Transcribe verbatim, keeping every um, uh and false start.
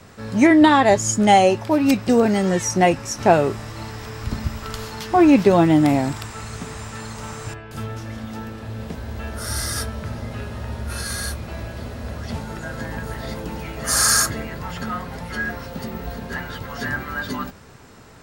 You're not a snake. What are you doing in the snake's tote? What are you doing in there?